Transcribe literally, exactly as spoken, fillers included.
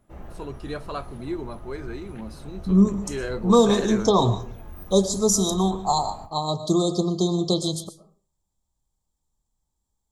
Falou que queria falar comigo uma coisa aí, um assunto? Hum, que é mano, sério, então, né? É tipo assim, eu não, a, a true é que não tem muita gente